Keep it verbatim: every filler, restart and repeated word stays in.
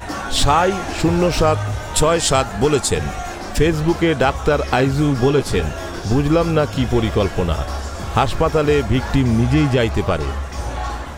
সাই শূন্য সাত ছয় সাত বলেছেন, ফেসবুকে ডাক্তার আইজুল বলেছেন, বুঝলাম না কি পরিকল্পনা, হাসপাতালে ভিকটিম নিজেই যাইতে পারে।